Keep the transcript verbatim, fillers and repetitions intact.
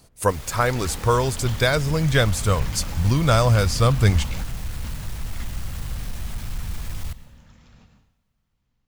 From timeless pearls to dazzling gemstones, Blue Nile has something